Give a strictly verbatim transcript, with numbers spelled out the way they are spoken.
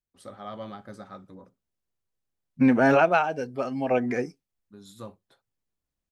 بصراحة ألعبها مع كذا حد برضه. نبقى نلعبها عدد بقى المرة الجاية. بالظبط.